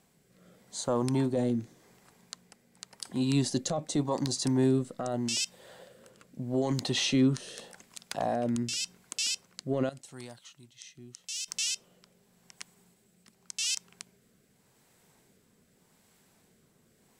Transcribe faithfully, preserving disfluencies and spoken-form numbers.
So new game. You use the top two buttons to move and one to shoot. Um, one and three actually to shoot.